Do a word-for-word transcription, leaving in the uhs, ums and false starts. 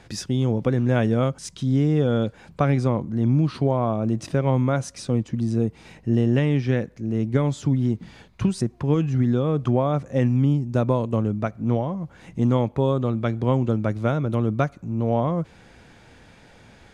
l'épicerie, on va pas les mener ailleurs. Ce qui est, euh, par exemple, les mouchoirs, les différents masques qui sont utilisés, les lingettes, les gants souillés, tous ces produits-là doivent être mis d'abord dans le bac noir et non pas dans le bac brun ou dans le bac vert, mais dans le bac noir.